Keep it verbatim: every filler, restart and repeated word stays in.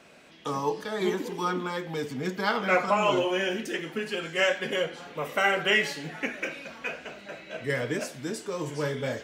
Okay, it's one leg missing. It's down there. Got Paul over here. He taking a picture of the goddamn my foundation. Yeah, this this goes way back.